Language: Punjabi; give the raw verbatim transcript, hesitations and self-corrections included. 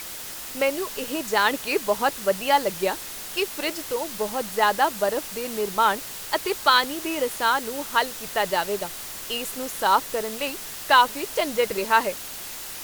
ਮੈਨੂੰ ਇਹ ਜਾਣ ਕੇ ਬਹੁਤ ਵਧੀਆ ਲੱਗਿਆ ਕੀ ਫਰਿੱਜ ਤੋਂ ਬਹੁਤ ਜ਼ਿਆਦਾ ਬਰਫ਼ ਦੇ ਨਿਰਮਾਣ ਅਤੇ ਪਾਣੀ ਦੇ ਰਿਸਾਅ ਨੂੰ ਹੱਲ ਕੀਤਾ ਜਾਵੇਗਾ। ਇਸ ਨੂੰ ਸਾਫ਼ ਕਰਨ ਲਈ ਕਾਫ਼ੀ ਝੰਜਟ ਰਿਹਾ ਹੈ।